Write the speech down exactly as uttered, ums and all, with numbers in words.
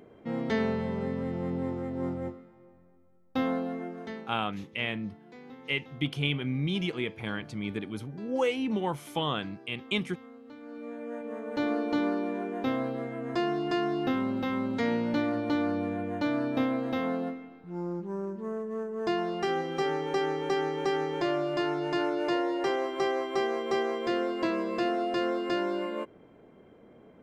Um, and it became immediately apparent to me that it was way more fun and interesting.